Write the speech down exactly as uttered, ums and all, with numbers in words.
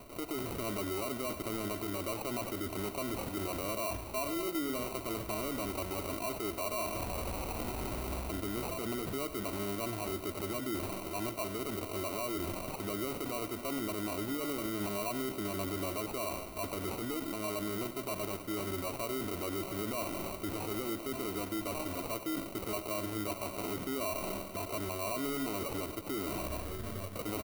Seterusnya bagi warga misalnya Natuna Dasa masih ditemukan di sejumlah daerah, karena di wilayah Kota Lesana dan Kabupaten Aceh Utara. Tentunya setiap manusia tidak menginginkan hal itu terjadi, karena takdir berkehendak lain. Sebagai saudara kita menerima ujian yang mengalami dengan Natuna Dasa, atau disebut mengalami lupus adaptasi yang didasari berbagai penyebab. Bisa saja itu terjadi akibat sakit, kecelakaan hingga faktor usia, bahkan mengalami mulai sejak kecil.